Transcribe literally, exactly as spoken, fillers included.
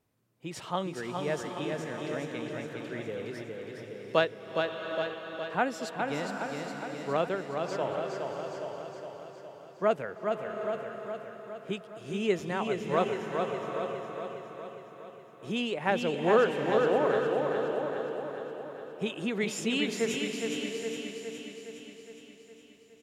He's hungry. He's hungry. He hasn't eaten hasn't or drank anything for three days. But, but, but, but how does this begin? Does this begin? Brother, brother, Saul. Brother, brother, brother, brother. He, he is now he is a brother. brother, brother. He has he a word has a from word. the Lord. He, he receives he, he his... Receives his